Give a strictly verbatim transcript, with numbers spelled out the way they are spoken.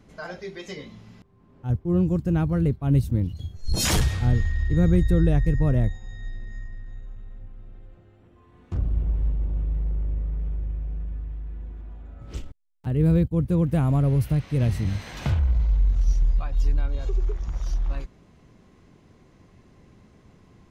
তাহলে তুই বেঁচে গেলি। আর পূরণ করতে না পারলে পানিশমেন্ট। আর এভাবেই চললো একের পর এক। আর এভাবে করতে করতে আমার অবস্থা কেরাসিন। পাচ্ছি না আমি আর ভাই।